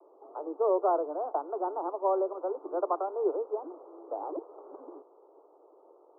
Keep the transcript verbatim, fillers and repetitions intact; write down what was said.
අනික ඕක අරගෙන ගන්න ගන්න හැම කෝල් එකම සල්ලි පිටට පටවන්නේ ඔය කියන්නේ බෑනේ.